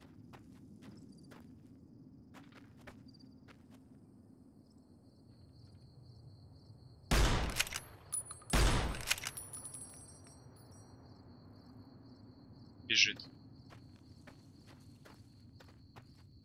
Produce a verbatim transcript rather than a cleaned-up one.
Бежит.